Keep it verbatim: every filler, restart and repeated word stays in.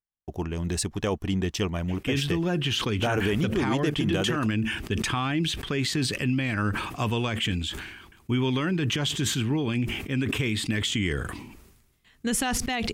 locurile unde se puteau prinde cel mai mult pește, dar venitul lui depindea de the times, places and manner of elections. We will learn the justice's ruling in the case next year. The suspect